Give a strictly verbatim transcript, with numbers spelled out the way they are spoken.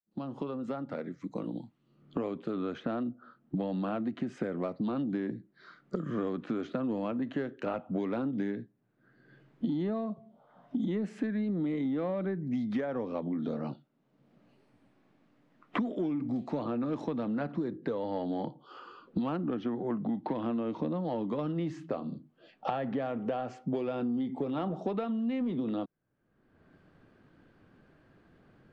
من خودم زن تعریف کنم، رابطه داشتن با مردی که ثروتمنده، رابطه داشتن با مردی که قد بلنده، یا یه سری معیار دیگر رو قبول دارم تو الگو کهنای خودم، نه تو ادعاهاما. من راجع به الگو کهنای خودم آگاه نیستم. اگر دست بلند میکنم خودم نمیدونم.